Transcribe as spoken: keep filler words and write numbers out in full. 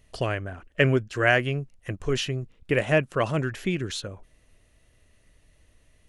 climb out, and with dragging and pushing, get ahead for a hundred feet or so.